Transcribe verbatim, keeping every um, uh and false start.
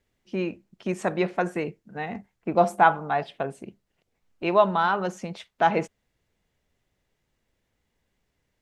que, que sabia fazer, né? Que gostava mais de fazer. Eu amava, assim, tipo, estar